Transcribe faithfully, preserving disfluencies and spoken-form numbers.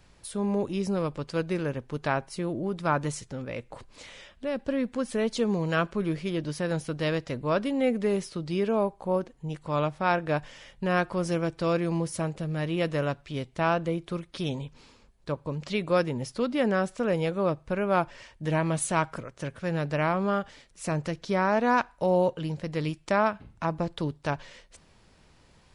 su mu iznova potvrdile reputaciju u dvadesetom veku. Da je prvi put srećemo u Napolju hiljadu sedamsto devete. godine, gde je studirao kod Nicola Farga na konzervatorijumu Santa Maria della Pietà dei Turchini. Tokom tri godine studija nastala je njegova prva drama sacro, crkvena drama Santa Chiara o l'infedelità abbattuta,